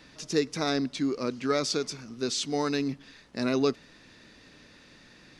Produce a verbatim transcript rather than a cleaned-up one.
to take time to address it this morning, and I look